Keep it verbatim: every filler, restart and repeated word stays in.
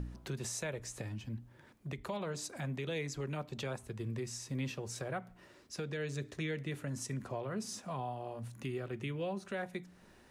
to the set extension. The colors and delays were not adjusted in this initial setup, so there is a clear difference in colors of the L E D walls graphic.